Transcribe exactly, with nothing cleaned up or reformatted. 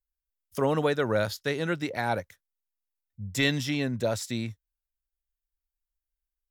Throwing away the rest, they entered the attic. Dingy and dusty,